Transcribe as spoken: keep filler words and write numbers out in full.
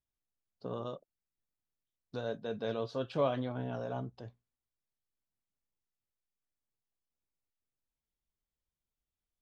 todo, de- desde los ocho años en adelante.